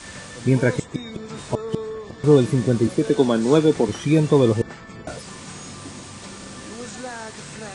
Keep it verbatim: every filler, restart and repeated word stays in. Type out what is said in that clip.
mientras que del cincuenta y siete coma nueve por ciento de los